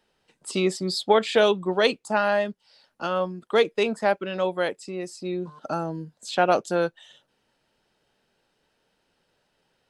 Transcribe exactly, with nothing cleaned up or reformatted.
T S U Sports Show. Great time. Um, great things happening over at T S U. Um, shout out to